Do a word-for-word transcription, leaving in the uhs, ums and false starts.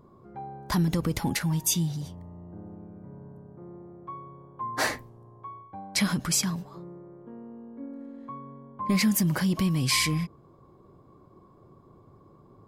它们都被统称为记忆。这很不像我。人生怎么可以被美食